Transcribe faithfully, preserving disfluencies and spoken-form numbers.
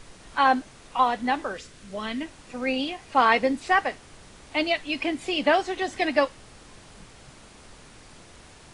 Um, odd numbers, one, three, five, and seven. And yet you can see those are just going to go